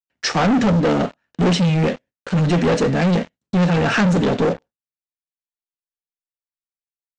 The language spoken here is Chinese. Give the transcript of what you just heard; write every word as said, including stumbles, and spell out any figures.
传统的流行音乐可能就比较简单一点，因为它的汉字比较多。